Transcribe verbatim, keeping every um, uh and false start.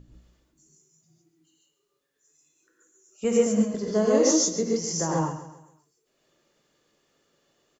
Если не передаешь, тебе пизда.